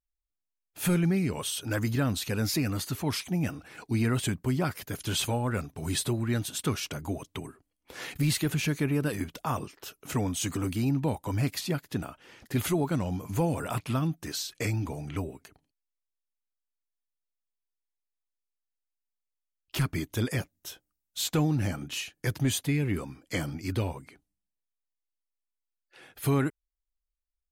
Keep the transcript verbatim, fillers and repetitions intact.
Följ med oss när vi granskar den senaste forskningen och ger oss ut på jakt efter svaren på historiens största gåtor. Vi ska försöka reda ut allt från psykologin bakom häxjakterna till frågan om var Atlantis en gång låg. Kapitel ett. Stonehenge, ett mysterium än idag. För